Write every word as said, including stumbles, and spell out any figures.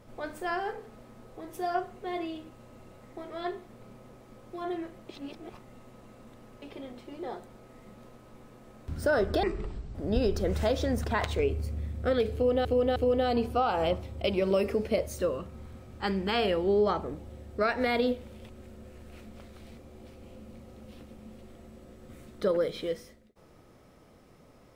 Want some? Want some, Maddie? Want one? Want a chicken and tuna? So get new Temptations cat treats, only four ninety-five at your local pet store, and they all love them. Right, Maddie? Delicious.